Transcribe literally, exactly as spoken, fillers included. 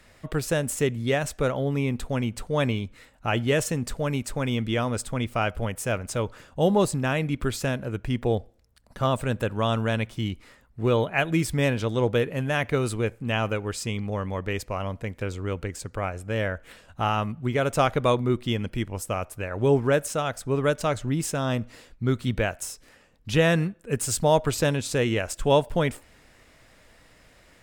one percent said yes, but only in twenty twenty. Uh, yes in twenty twenty and beyond was twenty-five point seven. So almost ninety percent of the people confident that Ron Roenicke will at least manage a little bit. And that goes with now that we're seeing more and more baseball. I don't think there's a real big surprise there. Um, we got to talk about Mookie and the people's thoughts there. Will Red Sox, will the Red Sox re-sign Mookie Betts? Jen, it's a small percentage say yes. twelve point five